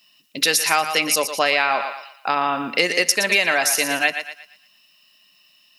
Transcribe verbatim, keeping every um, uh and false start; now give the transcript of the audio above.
just how things will play out. Um, it, it's going to be interesting, and I